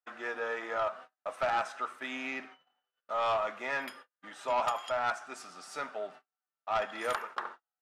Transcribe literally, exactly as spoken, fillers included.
to get a, uh, a faster feed. Uh, again, you saw how fast, this is a simple idea, but